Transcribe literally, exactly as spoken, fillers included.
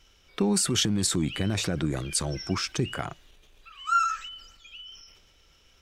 Tu słyszymy sójkę naśladującą puszczyka.